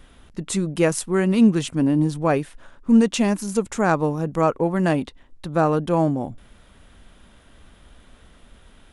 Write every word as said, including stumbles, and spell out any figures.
The two guests were an Englishman and his wife, whom the chances of travel had brought overnight to Valedolmo.